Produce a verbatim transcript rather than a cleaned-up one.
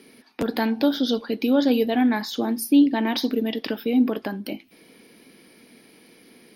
Por tanto, sus objetivos ayudaron a Swansea ganar su primer trofeo importante.